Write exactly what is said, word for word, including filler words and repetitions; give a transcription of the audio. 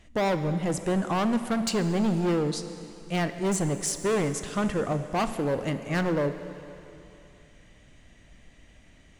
Baldwin has been on the frontier many years and is an experienced hunter of buffalo and antelope.